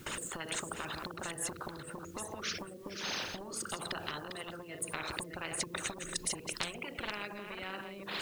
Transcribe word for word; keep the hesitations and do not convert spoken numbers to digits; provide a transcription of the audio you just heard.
Bestzeit von achtunddreißig Komma fünf Wochenstunden muss auf der Anmeldung jetzt achtunddreißig Komma fünfzig eingetragen werden.